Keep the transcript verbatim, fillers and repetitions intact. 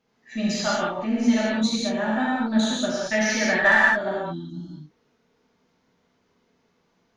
Fins fa poc temps era considerada una subespècie de gat de la planta.